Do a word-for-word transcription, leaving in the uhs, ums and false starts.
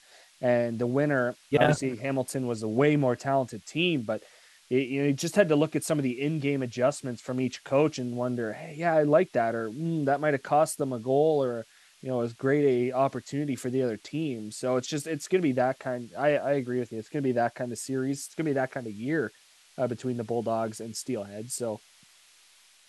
And the winner, yeah. obviously Hamilton was a way more talented team, but it, you know, you just had to look at some of the in-game adjustments from each coach and wonder, hey, yeah, I like that, or mm, that might have cost them a goal, or you know, as great a opportunity for the other team. So it's just, it's going to be that kind. I, I agree with you. It's going to be that kind of series. It's going to be that kind of year uh, between the Bulldogs and Steelhead. So